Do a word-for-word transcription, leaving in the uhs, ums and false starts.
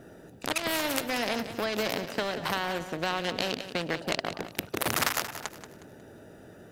And we're going to inflate it until it has about an eight finger tail.